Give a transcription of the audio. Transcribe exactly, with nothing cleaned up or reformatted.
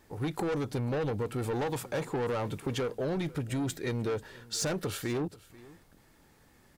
recorded in mono but with a lot of echo around it, which are only produced in the center field,